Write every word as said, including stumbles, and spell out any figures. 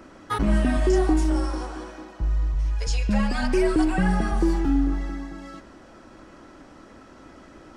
But you better not kill the ground.